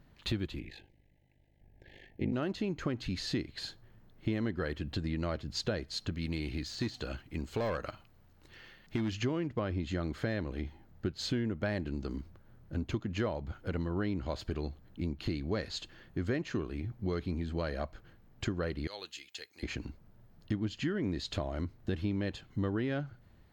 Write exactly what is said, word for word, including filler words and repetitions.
activities. In nineteen twenty-six, he emigrated to the United States to be near his sister in Florida. He was joined by his young family, but soon abandoned them and took a job at a marine hospital in Key West, eventually working his way up to radiology technician. It was during this time that he met Maria